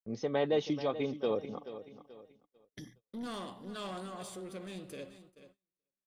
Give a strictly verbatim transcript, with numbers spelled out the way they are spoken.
Mi sembra che lei ci giochi intorno. No, no, no, assolutamente.